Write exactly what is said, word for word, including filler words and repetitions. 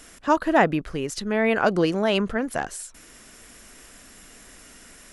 How could I be pleased to marry an ugly, lame princess?